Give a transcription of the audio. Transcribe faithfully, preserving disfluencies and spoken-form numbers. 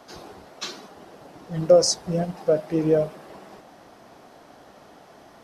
Endosymbiont bacteria